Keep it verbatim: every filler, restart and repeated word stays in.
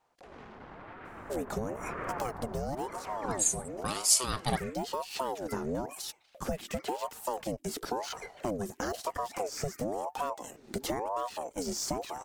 Record adaptability for mass conditions change without notice. Quick strategic thinking is crucial, and with obstacles consistently attempted, determination is essential.